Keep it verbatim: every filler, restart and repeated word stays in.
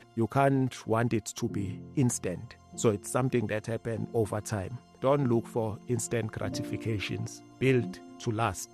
You can't want it to be instant. So it's something that happens over time. Don't look for instant gratifications. Build to last.